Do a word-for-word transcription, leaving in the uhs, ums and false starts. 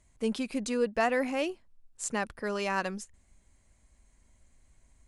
Think you could do it better, hey? Snapped Curly Adams.